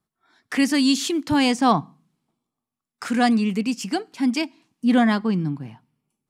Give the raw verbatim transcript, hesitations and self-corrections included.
그래서 이 쉼터에서 그러한 일들이 지금 현재 일어나고 있는 거예요.